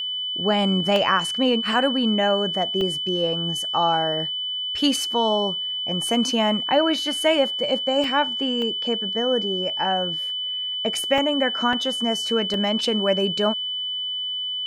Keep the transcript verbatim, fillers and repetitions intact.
when they ask me, how do we know that these beings are peaceful and sentient? I always just say if if they have the capability of expanding their consciousness to a dimension where they don't